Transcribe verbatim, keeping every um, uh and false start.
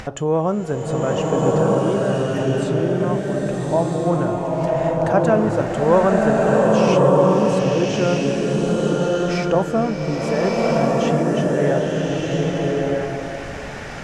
Katalysatoren sind zum Beispiel Vitamine, Enzyme und Hormone. Katalysatoren sind solche Stoffe, die selbst an einer chemischen Reaktion